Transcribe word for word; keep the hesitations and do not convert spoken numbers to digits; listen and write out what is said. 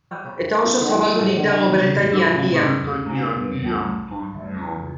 Eta oso zabaldurik dago Bretainia Handian.